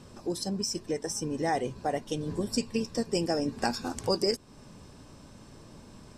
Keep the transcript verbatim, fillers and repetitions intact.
usan bicicletas similares para que ningún ciclista tenga ventaja o des